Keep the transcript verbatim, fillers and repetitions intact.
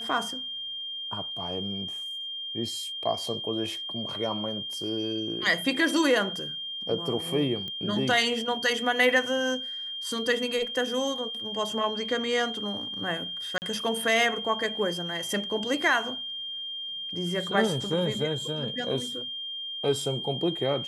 fácil. Rapaz, isso passam coisas que me realmente É, ficas doente. Não, atrofiam. não Digo, tens, não tens maneira de. Se não tens ninguém que te ajude, não, não podes tomar um medicamento, não, não é? Ficas com febre, qualquer coisa, não é? É sempre complicado. Dizer que vais sim, sim, sobreviver sim, sim. depende É, muito. é sempre complicado.